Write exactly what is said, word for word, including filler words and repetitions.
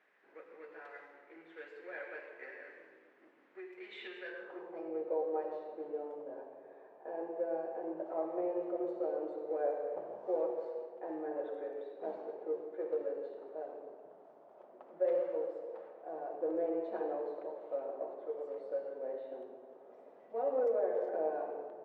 what, what our interests were, but uh, with issues that we go much beyond that. And, uh, and our main concerns were courts and manuscripts as the privileged um, vehicles, uh, the main channels of, uh, of truth circulation. While we were uh,